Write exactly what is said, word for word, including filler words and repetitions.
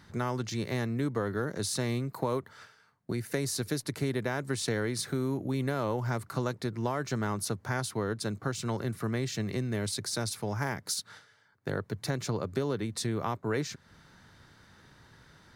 Technology Ann Neuberger as saying, quote, "We face sophisticated adversaries who, we know, have collected large amounts of passwords and personal information in their successful hacks. Their potential ability to operation..."